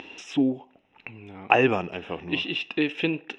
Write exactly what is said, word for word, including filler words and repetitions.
so ja. albern einfach nur. Ich, ich, ich finde